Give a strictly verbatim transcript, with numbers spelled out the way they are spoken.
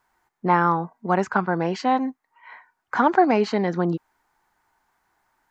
Now, what is confirmation? Confirmation is when you